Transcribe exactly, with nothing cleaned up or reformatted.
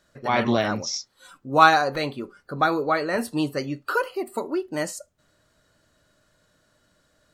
Wide lens. Why? Uh, thank you. Combined with wide lens means that you could hit for weakness